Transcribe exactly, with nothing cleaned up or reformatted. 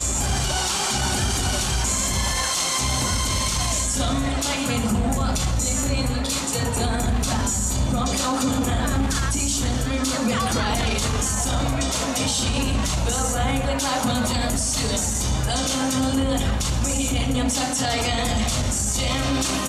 ทำให้เป็นหัวในเพลงที่คิดจะเดินผ่านเพราะเขาคนนั้นที่ฉันไม่รู้เป็นใครทำให้ชีเบื่อไปใกล้ๆความจำเสื่อมแล้วก็เลือดไม่เห็นยังทักทายกัน